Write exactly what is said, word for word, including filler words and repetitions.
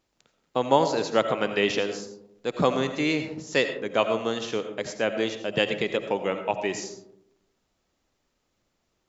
Amongst its recommendations, the committee said the government should establish a dedicated program office.